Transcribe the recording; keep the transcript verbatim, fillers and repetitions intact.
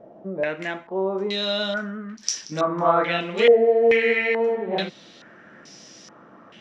Världen probieren, noch morgen will.